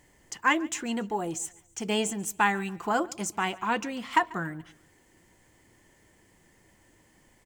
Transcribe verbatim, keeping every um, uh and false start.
I'm Trina Boyce. Today's inspiring quote is by Audrey Hepburn.